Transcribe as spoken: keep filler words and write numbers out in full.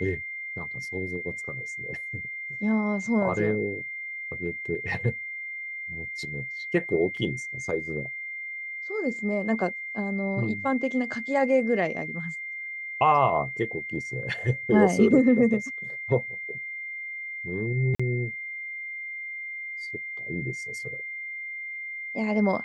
え、なんか想像がつかないですね。いやー、そうなんですよ。あれをあげて、もちもち。結構大きいんですか、サイズは。そうですね。なんか、あの、一うん。般的なかき揚げぐらいあります。ああ、結構大きいですね。予はい。想力が確かに。うーん、そっか、いいですね、それ。いやー、でも、